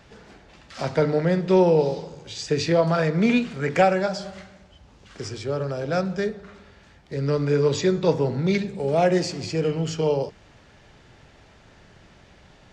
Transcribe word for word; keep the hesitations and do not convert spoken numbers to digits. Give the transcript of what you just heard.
Hasta el momento se lleva más de mil recargas que se llevaron adelante, en donde doscientos dos mil hogares hicieron uso